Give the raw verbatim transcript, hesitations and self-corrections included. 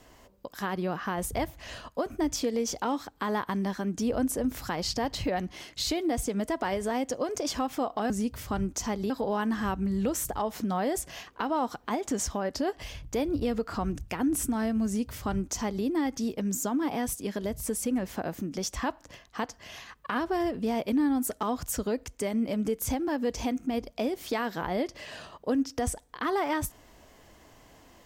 Radio H S F und natürlich auch alle anderen, die uns im Freistaat hören. Schön, dass ihr mit dabei seid und ich hoffe, eure Musik von Thalia, eure Ohren haben Lust auf Neues, aber auch Altes heute, denn ihr bekommt ganz neue Musik von Thalena, die im Sommer erst ihre letzte Single veröffentlicht habt, hat. Aber wir erinnern uns auch zurück, denn im Dezember wird Handmade elf Jahre alt und das allererste